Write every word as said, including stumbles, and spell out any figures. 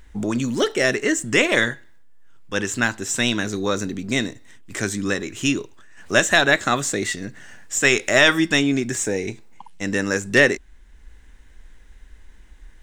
But when you look at it, it's there, but it's not the same as it was in the beginning because you let it heal. Let's have that conversation. Say everything you need to say, and then let's dead it.